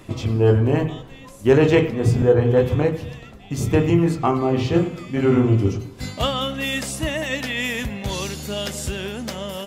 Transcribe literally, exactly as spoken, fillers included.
biçimlerini gelecek nesillere iletmek istediğimiz anlayışın bir ürünüdür.